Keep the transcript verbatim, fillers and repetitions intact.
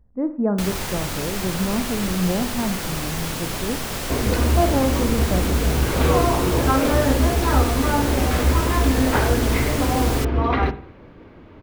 This youngest daughter was not only more handsome than her sisters, but also was better than her.